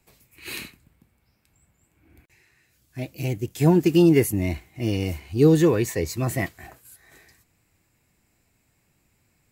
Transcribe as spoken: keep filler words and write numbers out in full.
はい、えー、で、基本的にですね、えー、養生は一切しません。